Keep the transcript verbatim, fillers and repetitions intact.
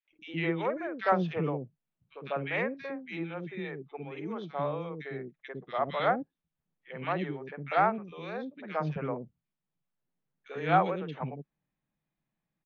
Y Y llegó, me llegó, canceló canceló totalmente, totalmente, vino vino así así de, de, como como dijo, el dijo, el sábado sábado que que que que tocaba tocaba pagar. pagar. Es Es más, más, llegó llegó temprano, temprano, todo todo eso, eso, me me canceló. canceló. Yo Yo dije: "Ah, dije: bueno, "Bueno, chamo". chamo".